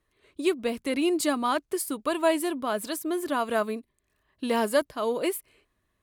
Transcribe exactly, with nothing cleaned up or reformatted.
یہ بہترین جماعت تہٕ سپروایزر بازرس منٛز راوراوٕنۍ، لہذا تھاوو أسۍ